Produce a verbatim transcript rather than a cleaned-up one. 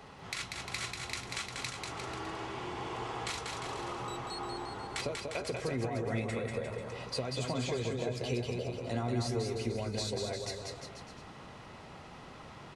So that's, that's a pretty wide range right there. So I just want to show you that that's capable. And obviously, if you wanted to select